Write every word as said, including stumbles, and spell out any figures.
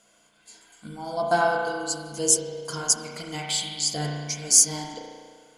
I'm all about those invisible cosmic connections that transcend